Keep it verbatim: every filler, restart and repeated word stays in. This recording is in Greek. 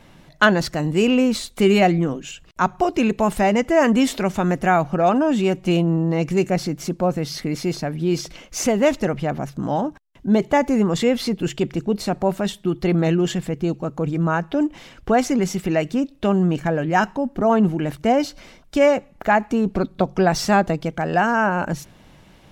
Άννα Σκανδήλης, Real News. Από ό,τι λοιπόν φαίνεται, αντίστροφα μετρά ο χρόνος για την εκδίκαση της υπόθεσης Χρυσής Αυγής σε δεύτερο πια βαθμό, μετά τη δημοσίευση του σκεπτικού της απόφασης του τριμελούς εφετείου κακουργημάτων που έστειλε στη φυλακή τον Μιχαλολιάκο, πρώην βουλευτές και κάτι πρωτοκλασσάτα και καλά